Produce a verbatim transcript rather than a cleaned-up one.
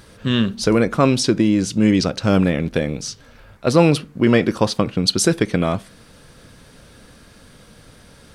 Hmm. So when it comes to these movies like Terminator and things, as long as we make the cost function specific enough,